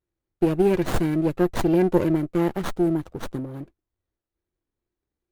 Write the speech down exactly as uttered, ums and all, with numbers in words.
vieressään ja kaksi lentoemäntää astui matkustamaan.